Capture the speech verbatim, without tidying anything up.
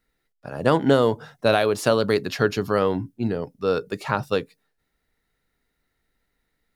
But I don't know that I would celebrate the Church of Rome, you know, the, the Catholic